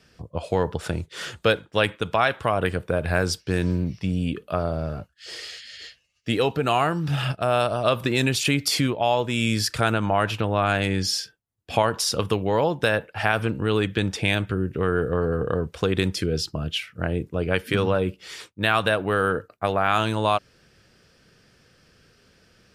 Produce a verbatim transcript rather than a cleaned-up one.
a horrible thing. But like the byproduct of that has been the uh, the open arm uh, of the industry to all these kind of marginalized parts of the world that haven't really been tampered or, or, or played into as much, right? Like I feel mm-hmm. like now that we're allowing a lot